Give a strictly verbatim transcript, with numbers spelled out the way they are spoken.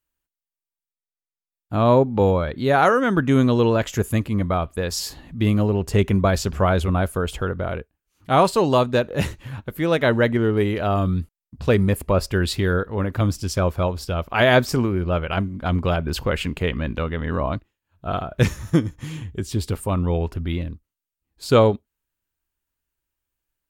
Oh boy. Yeah, I remember doing a little extra thinking about this, being a little taken by surprise when I first heard about it. I also love that I feel like I regularly um, play Mythbusters here when it comes to self-help stuff. I absolutely love it. I'm I'm glad this question came in, don't get me wrong. Uh, it's just a fun role to be in. So